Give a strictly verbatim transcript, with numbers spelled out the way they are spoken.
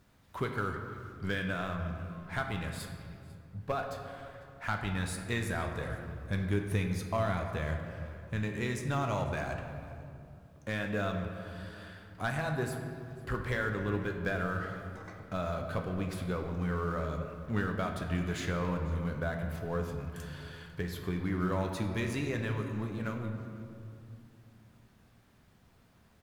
quicker than um, happiness. But happiness is out there, and good things are out there, and it is not all bad. And um, I had this prepared a little bit better uh, a couple weeks ago when we were uh, we were about to do the show, and we went back and forth, and basically we were all too busy, and it was, you know, we